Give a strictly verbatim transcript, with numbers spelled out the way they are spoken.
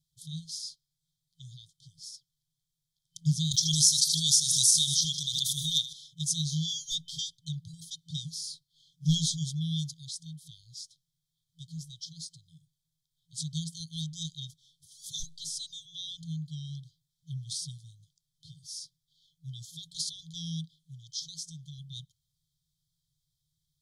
folks, you have peace. Isaiah twenty-six three says the same truth in a different way. It says, you will keep in perfect peace those whose minds are steadfast because they trust in you. And so there's that idea of focusing your mind on God and receiving peace. When you focus on God, when you trust in God, by